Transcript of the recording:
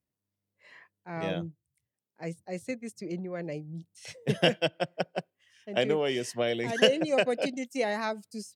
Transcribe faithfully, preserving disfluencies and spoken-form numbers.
Yeah. Um, I I say this to anyone I meet. And I know to, why you're smiling. at any opportunity I have to